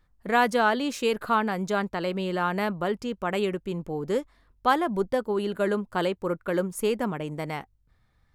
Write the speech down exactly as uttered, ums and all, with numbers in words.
ராஜா அலி share Khan Anjaan தலைமையிலான பல்டி படையெடுப்பின் போது பல புத்த கோயில்களும் கலைப்பொருட்களும் சேதமடைந்தன.